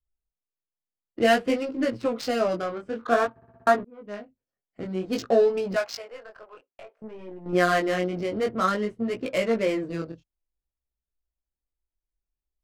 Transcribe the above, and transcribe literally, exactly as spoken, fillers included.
Ya seninki de çok şey oldu ama sırf karakter diye de hani hiç olmayacak şeyleri de kabul etmeyelim yani. Hani Cennet Mahallesi'ndeki eve benziyordu.